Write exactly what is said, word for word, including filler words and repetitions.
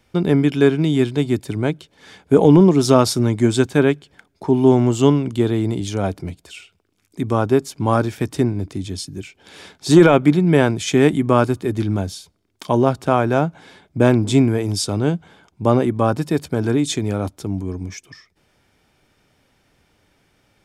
emirlerini yerine getirmek ve onun rızasını gözeterek kulluğumuzun gereğini icra etmektir. İbadet, marifetin neticesidir. Zira bilinmeyen şeye ibadet edilmez. Allah Teala, ben cin ve insanı bana ibadet etmeleri için yarattım buyurmuştur.